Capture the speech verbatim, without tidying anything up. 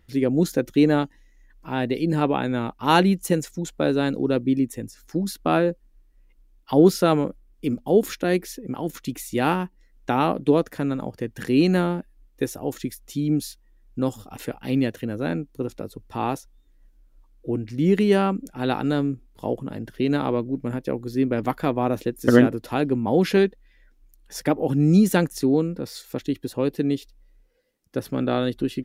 Muss der Trainer äh, der Inhaber einer A-Lizenz Fußball sein oder B-Lizenz Fußball, außer im, Aufsteigs, im Aufstiegsjahr. Da, dort kann dann auch der Trainer des Aufstiegsteams noch für ein Jahr Trainer sein, betrifft also Paas und Liria. Alle anderen brauchen einen Trainer, aber gut, man hat ja auch gesehen, bei Wacker war das letztes okay. Jahr total gemauschelt. Es gab auch nie Sanktionen, das verstehe ich bis heute nicht, dass man da nicht durchgegangen